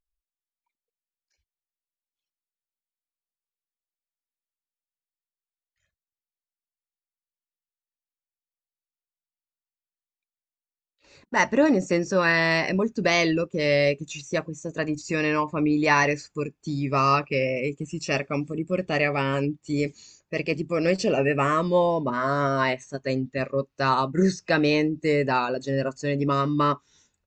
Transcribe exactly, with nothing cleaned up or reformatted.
Beh, però nel senso è, è molto bello che, che ci sia questa tradizione, no, familiare, sportiva, che, che si cerca un po' di portare avanti, perché tipo noi ce l'avevamo, ma è stata interrotta bruscamente dalla generazione di mamma,